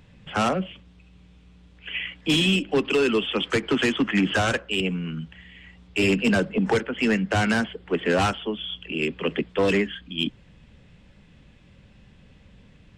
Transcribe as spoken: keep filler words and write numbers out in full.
Y otro de los aspectos es utilizar eh, en, en, en puertas y ventanas pues sedazos, eh, protectores y